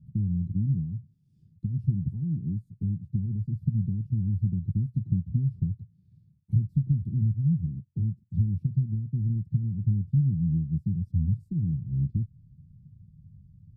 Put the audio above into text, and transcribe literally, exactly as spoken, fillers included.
früher mal grün war, ganz schön braun ist. Und ich glaube, das ist für die Deutschen eigentlich so der größte Kulturschock. Eine Zukunft ohne Rasen. Und ich meine, Schottergärten sind jetzt keine Alternative, wie wir wissen. Was machst du denn da eigentlich?